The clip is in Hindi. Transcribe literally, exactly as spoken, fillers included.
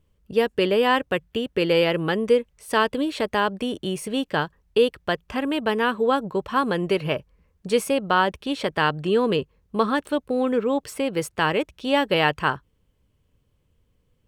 यह पिल्लईयारपट्टी पिल्लईयर मंदिर सातवीं शताब्दी ईस्वी का एक पत्थर में बना हुआ गुफा मंदिर है जिसे बाद की शताब्दियों में महत्वपूर्ण रूप से विस्तारित किया गया था।